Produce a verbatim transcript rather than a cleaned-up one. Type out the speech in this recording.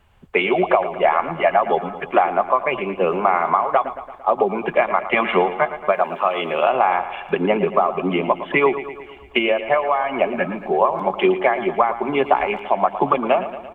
tiểu cầu giảm và đau bụng, tức là nó có cái hiện tượng mà máu đông ở bụng, tức là mặt treo ruột á, và đồng thời nữa là bệnh nhân được vào bệnh viện mọc siêu. Thì theo nhận định của một triệu ca vừa qua cũng như tại phòng mạch của mình đó,